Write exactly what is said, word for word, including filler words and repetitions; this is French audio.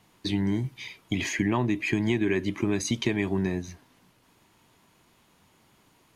Aux États-Unis, il fut l'un des pionniers de la diplomatie camerounaise.